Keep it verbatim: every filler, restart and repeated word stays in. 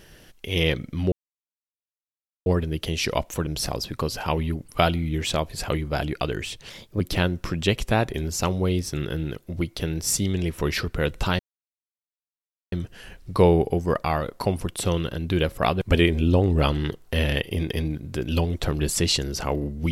uh, more, more than they can show up for themselves, because how you value yourself is how you value others. We can project that in some ways, and, and we can seemingly for a short period of time go over our comfort zone and do that for others, but in the long run, uh, in in the long-term decisions, how we